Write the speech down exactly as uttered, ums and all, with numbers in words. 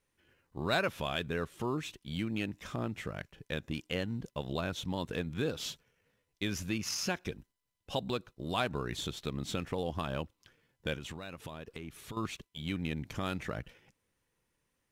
ratified their first union contract at the end of last month, and this is the second public library system in Central Ohio that has ratified a first union contract.